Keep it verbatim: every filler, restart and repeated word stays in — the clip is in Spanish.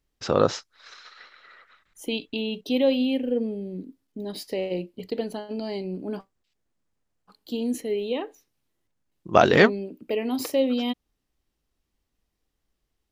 horas. Sí, y quiero ir, mm, no sé, estoy pensando en unos quince días, y, Vale. mm, pero no sé bien